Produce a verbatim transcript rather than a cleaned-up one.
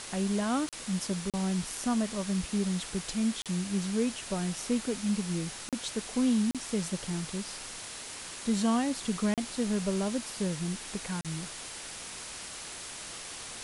A last and sublime summit of impudence pretension is reached by a secret interview, which the Queen, says the Countess, desires to grant to her beloved servant, the Cardinal.